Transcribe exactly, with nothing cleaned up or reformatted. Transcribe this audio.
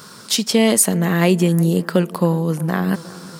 Určite sa nájde niekoľko z nás,